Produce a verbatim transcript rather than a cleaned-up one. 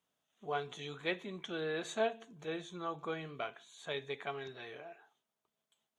"Once you get into the desert, there's no going back," said the camel driver.